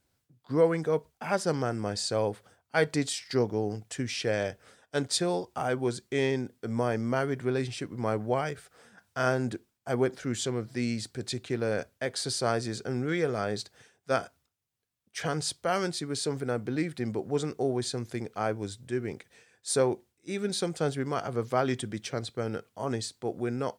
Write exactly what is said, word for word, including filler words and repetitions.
growing up as a man myself, I did struggle to share until I was in my married relationship with my wife, and I went through some of these particular exercises and realized that transparency was something I believed in, but wasn't always something I was doing. So even sometimes we might have a value to be transparent and honest, but we're not